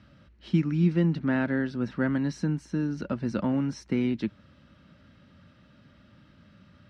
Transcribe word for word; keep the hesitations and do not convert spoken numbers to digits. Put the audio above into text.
He leavened matters with reminiscences of his own stage